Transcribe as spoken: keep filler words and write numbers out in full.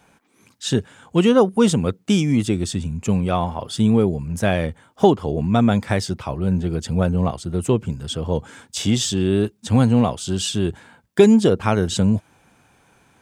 是，我觉得为什么地域这个事情重要，好，是因为我们在后头我们慢慢开始讨论这个陈冠中老师的作品的时候，其实陈冠中老师是跟着他的生活